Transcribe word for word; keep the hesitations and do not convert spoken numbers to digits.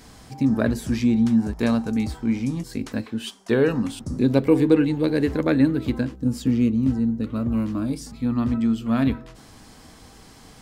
Tem várias sujeirinhas, a tela tá bem sujinha. Aceitar aqui os termos. Dá pra ouvir o barulhinho do H D trabalhando aqui, tá? Tem as sujeirinhas aí no teclado normais. Aqui o nome de usuário.